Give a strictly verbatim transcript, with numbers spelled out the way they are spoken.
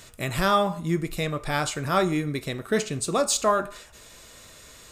and how you became a pastor and how you even became a Christian. So let's start